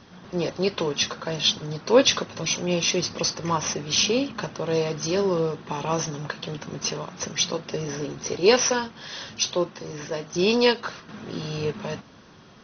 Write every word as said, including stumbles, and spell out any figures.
Нет, не точка, конечно, не точка, потому что у меня еще есть просто масса вещей, которые я делаю по разным каким-то мотивациям. Что-то из-за интереса, что-то из-за денег, и поэтому